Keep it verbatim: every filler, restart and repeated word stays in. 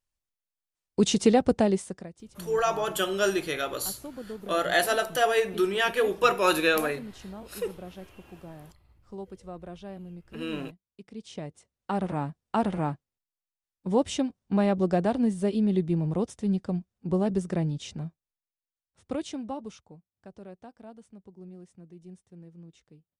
учителя पतालीस सократить थोड़ा बहुत जंगल दिखेगा बस और ऐसा लगता है भाई दुनिया के ऊपर पहुंच गए हो भाई। хлопать воображаемыми крыльями и кричать «Арра! Арра!». В общем, моя благодарность за имя любимым родственникам была безгранична. Впрочем, бабушку, которая так радостно поглумилась над единственной внучкой,